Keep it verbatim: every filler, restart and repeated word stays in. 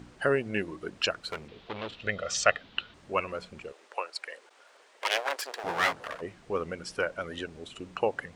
Harry knew that Jackson would not linger a second when a messenger from Points came. He went into a round party where the minister and the general stood talking.